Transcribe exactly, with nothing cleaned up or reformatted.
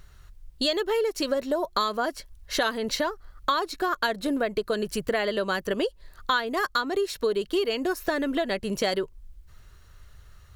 ఎనభైల చివర్లో ఆవాజ్, షాహెన్షా, ఆజ్ కా అర్జున్ వంటి కొన్ని చిత్రాలలో మాత్రమే ఆయన అమరీష్ పూరికి రెండో స్థానంలో నటించారు.